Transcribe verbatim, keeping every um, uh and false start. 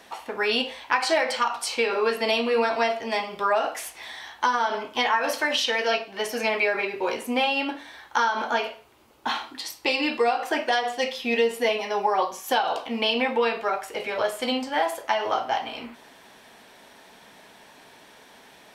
three. Actually, our top two. It was the name we went with, and then Brooks. Um, and I was for sure that, like, this was gonna be our baby boy's name. Um, like, just baby Brooks, like, that's the cutest thing in the world. So name your boy Brooks if you're listening to this. I love that name.